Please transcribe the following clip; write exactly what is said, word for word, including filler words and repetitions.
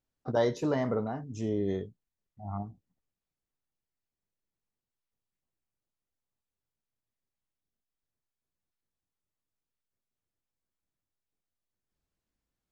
Daí te lembra, né? De. Aham.